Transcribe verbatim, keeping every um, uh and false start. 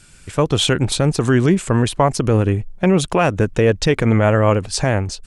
He felt a certain sense of relief from responsibility, and was glad that they had taken the matter out of his hands.